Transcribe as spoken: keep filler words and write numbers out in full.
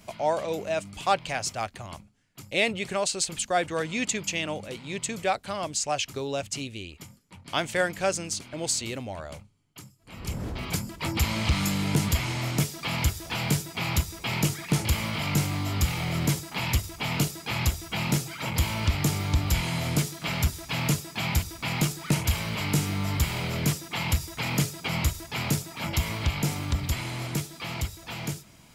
R O F podcast dot com. And you can also subscribe to our YouTube channel at youtube dot com slash go left T V. I'm Farron Cousins, and we'll see you tomorrow.